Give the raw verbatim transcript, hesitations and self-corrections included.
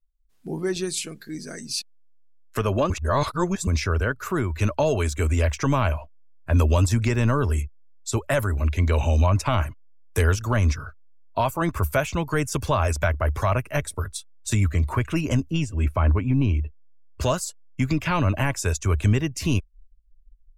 Mauvaise gestion crise haïtienne. For the ones who to ensure their crew can always go the extra mile, and the ones who get in early so everyone can go home on time. There's Grainger, offering professional-grade supplies backed by product experts so you can quickly and easily find what you need. Plus, you can count on access to a committed team.